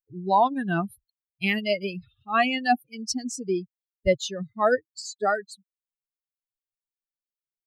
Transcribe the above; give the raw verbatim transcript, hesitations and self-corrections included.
long enough and at a high enough intensity that your heart starts